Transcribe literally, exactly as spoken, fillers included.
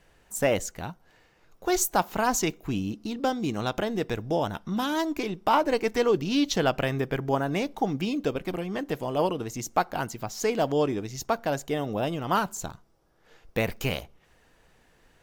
pazzesca, questa frase qui il bambino la prende per buona, ma anche il padre che te lo dice la prende per buona, ne è convinto, perché probabilmente fa un lavoro dove si spacca, anzi fa sei lavori dove si spacca la schiena e non guadagna una mazza. Perché?